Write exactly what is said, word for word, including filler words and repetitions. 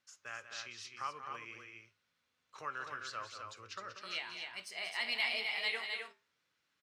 that she's probably cornered herself into a church. Yeah, yeah. It's, I mean, I, and I don't, I don't